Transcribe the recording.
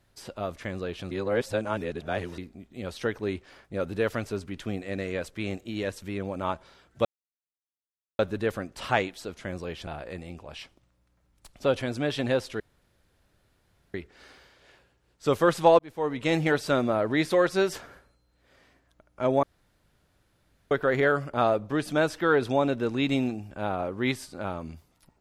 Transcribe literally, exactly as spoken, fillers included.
of translation dealers and unedited, you know, strictly, you know, the differences between N A S B and E S V and whatnot, but, but the different types of translation uh, in English. So transmission history. So first of all, before we begin, here's some uh, resources. I want quick right here. Uh, Bruce Metzger is one of the leading uh, res- um,